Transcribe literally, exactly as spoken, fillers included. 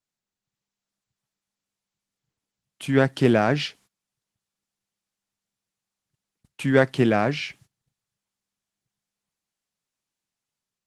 Tu as quel âge? Tu as quel âge?